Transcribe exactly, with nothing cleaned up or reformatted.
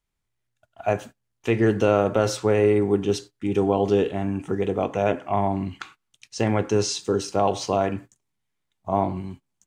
I figured the best way would just be to weld it and forget about that. Um, same with this first valve slide. Um,